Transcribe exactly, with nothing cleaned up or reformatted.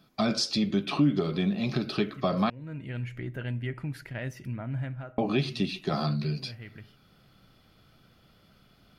Als die Betrüger den Enkeltrick bei Mannheim ihren späteren Wirkungskreis in Mannheim hatten, auch richtig gehandelt.